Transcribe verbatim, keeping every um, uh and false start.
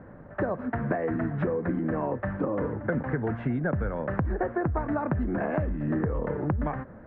Bel giovinotto. Eh, che vocina però. È per parlarti meglio. Ma